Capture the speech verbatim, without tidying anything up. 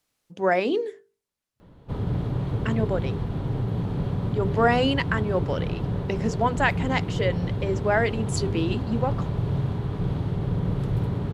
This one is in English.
brain and your body. Your brain and your body. Because once that connection is where it needs to be, you are